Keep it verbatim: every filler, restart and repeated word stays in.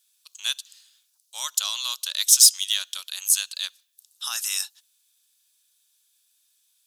dot net or download the access media dot n z app. Hi there.